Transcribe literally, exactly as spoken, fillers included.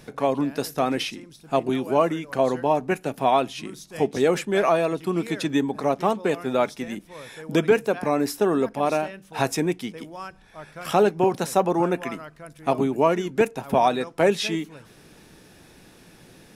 کارون ته ستانه شي. هغوی غواړي کاروبار بیرته فعال شي، خو په یو شمېر ایالتونو کې چې دیموکراتان په اقتدار کې دي د بیرته پرانیستلو لپاره هڅې نه کیږي. خلک به ورته صبر ونه کړي. هغوی غواړي بیرته فعالیت پیل شي